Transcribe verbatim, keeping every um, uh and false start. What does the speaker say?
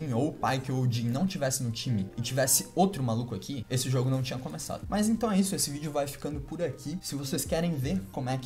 ou o Pyke ou o Jhin não tivesse no time e tivesse outro maluco aqui, esse jogo não tinha começado. Mas então é isso, esse vídeo vai ficando por aqui. Se vocês querem ver como é que